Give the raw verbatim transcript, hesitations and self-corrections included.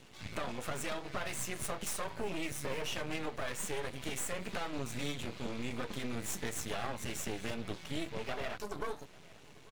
Então, vou fazer algo parecido, só que só com isso. Aí eu chamei meu parceiro aqui, que sempre tá nos vídeos comigo aqui no especial, não sei se vocês lembram do Kiko. Oi, galera, tudo bom?